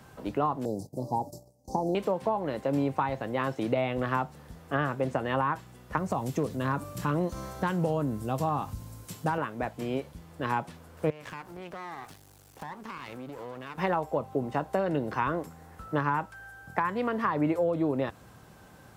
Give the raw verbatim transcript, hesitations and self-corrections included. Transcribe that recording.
อีกรอบหนึ่งนะครับห้องนี้ตัวกล้องเนี่ยจะมีไฟสัญญาณสีแดงนะครับอ่าเป็นสัญลักษณ์ทั้งสองจุดนะครับทั้งด้านบนแล้วก็ด้านหลังแบบนี้นะครับโอเคครับนี่ก็พร้อมถ่ายวิดีโอนะครับให้เรากดปุ่มชัตเตอร์หนึ่งครั้งนะครับการที่มันถ่ายวิดีโออยู่เนี่ย